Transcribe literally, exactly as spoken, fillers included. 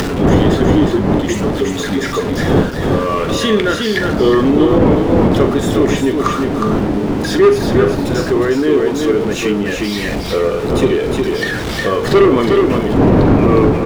Если быть что-то не слишком сильно, но как источник средств гражданской войны он свое значение теряет. Второй момент.